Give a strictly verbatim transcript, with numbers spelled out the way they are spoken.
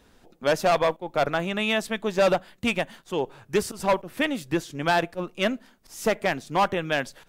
वैसे अब आपको करना ही नहीं है इसमें कुछ ज्यादा, ठीक है। So this is how to finish this numerical in seconds, not in minutes.